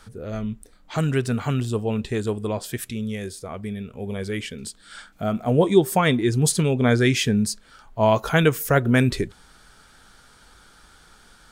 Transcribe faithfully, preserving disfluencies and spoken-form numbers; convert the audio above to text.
um, hundreds and hundreds of volunteers over the last fifteen years that I've been in organizations. Um, and what you'll find is Muslim organizations are kind of fragmented.